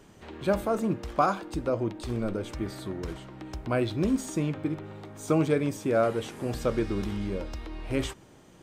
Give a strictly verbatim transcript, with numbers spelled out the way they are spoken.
já fazem parte da rotina das pessoas, mas nem sempre são gerenciadas com sabedoria, responsabilidade.